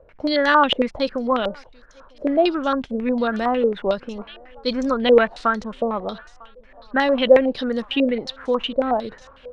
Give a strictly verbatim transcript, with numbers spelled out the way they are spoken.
In an hour she was taken worse. The neighbour ran to the room where Mary was working. They did not know where to find her father. Mary had only come in a few minutes before she died.